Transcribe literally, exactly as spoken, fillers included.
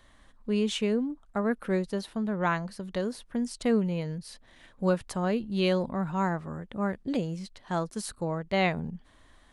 We assume are recruited from the ranks of those Princetonians who have taught Yale or Harvard, or at least held the score down.